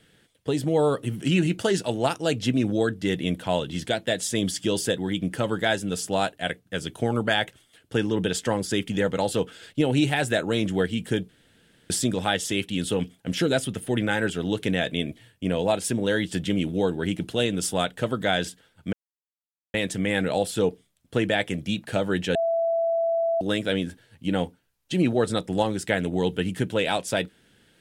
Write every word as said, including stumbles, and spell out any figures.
Plays more he, – he plays a lot like Jimmy Ward did in college. He's got that same skill set where he can cover guys in the slot at a, as a cornerback, play a little bit of strong safety there, but also, you know, he has that range where he could – single high safety, and so I'm sure that's what the 49ers are looking at, in, you know, a lot of similarities to Jimmy Ward, where he could play in the slot, cover guys man to man, and also play back in deep coverage uh, length. I mean, you know, Jimmy Ward's not the longest guy in the world, but he could play outside